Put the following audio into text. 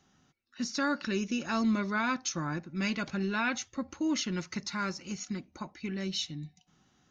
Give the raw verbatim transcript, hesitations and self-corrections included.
Historically, the Al Marrah tribe made up a large proportion of Qatar's ethnic population.